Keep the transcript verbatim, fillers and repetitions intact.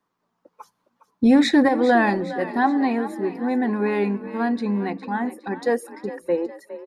You should have learned that thumbnails with women wearing plunging necklines are just clickbait.